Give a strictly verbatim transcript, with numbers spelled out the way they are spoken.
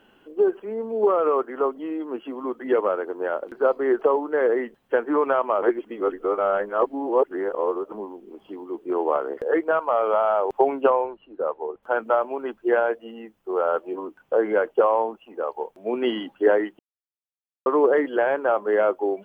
ပြည့်စည်မှုကတော့ဒီလောက်ကြီးမရှိဘူးလို့သိရပါတယ်ခင်ဗျာစာပေအစုံနဲ့အဲ့ကျန်စီယိုနာမှာပဲဒီလိုပြောတာနောက်ဘူးဟောလေအော်လို့မှုမရှိဘူးလို့ပြောပါတယ်အဲ့နာမှာကဘုံကျောင်းရှိတာပေါ့ခန္ဓာမုနိဖျားကြီးဆိုတာမျိုးအဲ့ဒီကကျောင်းရှိတာပေါ့မုနိဖျားကြီးတို့အဲ့လမ်းနာမယာကို